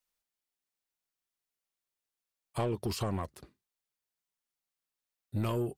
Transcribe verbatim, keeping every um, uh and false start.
Alkusanat. No